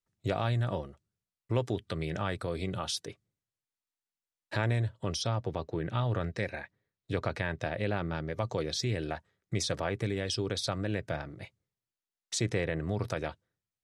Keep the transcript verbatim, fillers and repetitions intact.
ja aina on, loputtomiin aikoihin asti. Hänen on saapuva kuin auran terä, joka kääntää elämäämme vakoja siellä, missä vaiteliaisuudessamme lepäämme. Siteiden murtaja,